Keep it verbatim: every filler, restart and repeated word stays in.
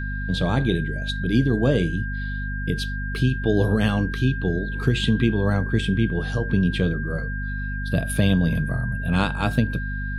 And so I get addressed. But either way, it's people around people, Christian people around Christian people, helping each other grow. It's that family environment. And I, I think the